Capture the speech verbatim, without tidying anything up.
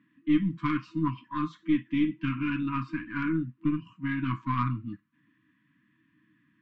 ebenfalls noch ausgedehntere Lasererlenbruchwälder vorhanden.